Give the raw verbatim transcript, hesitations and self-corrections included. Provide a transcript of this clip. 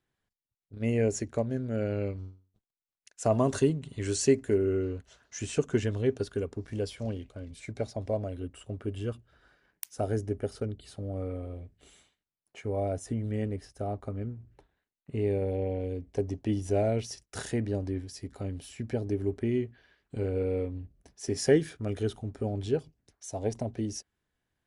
Mais euh, c'est quand même, euh, ça m'intrigue et je sais que je suis sûr que j'aimerais parce que la population est quand même super sympa malgré tout ce qu'on peut dire. Ça reste des personnes qui sont, euh, tu vois, assez humaines, et cetera quand même. Et euh, t'as des paysages, c'est très bien, dé- c'est quand même super développé. Euh, c'est safe malgré ce qu'on peut en dire. Ça reste un pays.